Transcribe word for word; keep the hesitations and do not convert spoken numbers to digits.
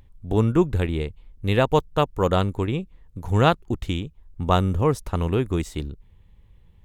বন্দুকধাৰীয়ে নিৰাপত্তা প্ৰদান কৰি ঘোঁৰাত উঠি বান্ধৰ স্থানলৈ গৈছিল।